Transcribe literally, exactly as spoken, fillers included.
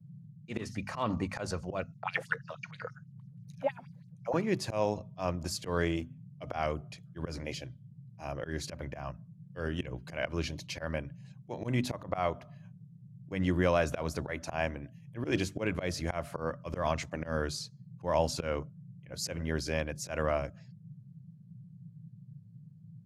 it has become because of what I've written on Twitter. Yeah. I want you to tell um, the story about your resignation um, or your stepping down or, you know, kind of evolution to chairman. When you talk about when you realized that was the right time and, and really just what advice you have for other entrepreneurs who are also, you know, seven years in, et cetera.